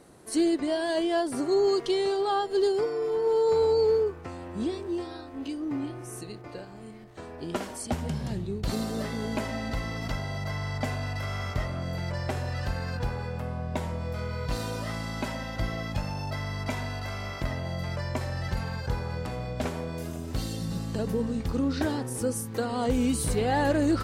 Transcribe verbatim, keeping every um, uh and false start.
Тебя я звуки ловлю, я не ангел, не святая, я тебя люблю. Над тобой кружатся стаи серых